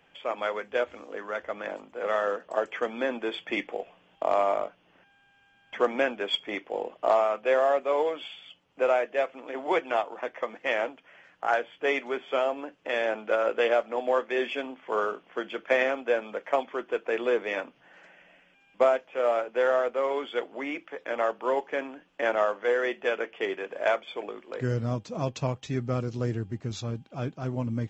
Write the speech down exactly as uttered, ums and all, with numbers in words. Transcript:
some I would definitely recommend that are, are tremendous people, uh, tremendous people. Uh, there are those that I definitely would not recommend. I stayed with some, and uh, they have no more vision for, for Japan than the comfort that they live in. But uh, there are those that weep and are broken and are very dedicated, absolutely. Good. I'll, I'll talk to you about it later because I, I, I want to make